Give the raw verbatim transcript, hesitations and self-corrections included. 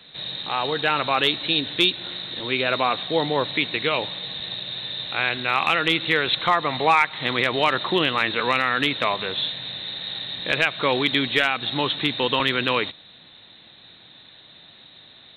Uh, we're down about eighteen feet, and we got about four more feet to go. And uh, underneath here is carbon block, and we have water cooling lines that run underneath all this. At HEFCO, we do jobs most people don't even know exists.